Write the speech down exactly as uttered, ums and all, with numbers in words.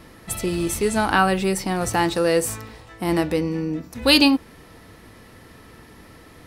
It's the seasonal allergies here in Los Angeles, and I've been waiting